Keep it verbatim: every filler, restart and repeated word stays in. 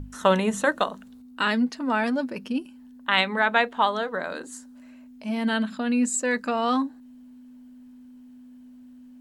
Choni Circle. I'm Tamar Levicki. I'm Rabbi Paula Rose. And on Choni Circle...